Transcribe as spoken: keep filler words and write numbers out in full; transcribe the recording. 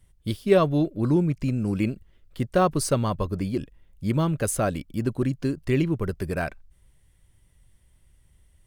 இஹ்யாவு உலூமித்தீன் நூலின் கிதாபுஸ்ஸமா பகுதியில் இமாம் கஸ்ஸாலி இது குறித்து தெளிவுபடுத்துகிறார்.